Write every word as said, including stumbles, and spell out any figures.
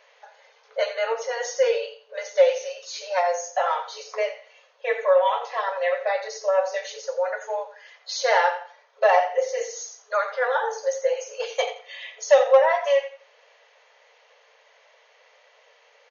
In Middle Tennessee, Miss Daisy, she has, um, she's been here for a long time, and everybody just loves her. She's a wonderful chef, but this is North Carolina's Miss Daisy. So what I did